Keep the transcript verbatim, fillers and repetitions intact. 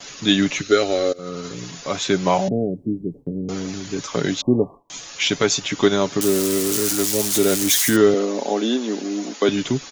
des youtubeurs euh, assez marrants en plus d'être, euh, d'être utiles. Je sais pas si tu connais un peu le, le monde de la muscu euh, en ligne ou, ou pas du tout.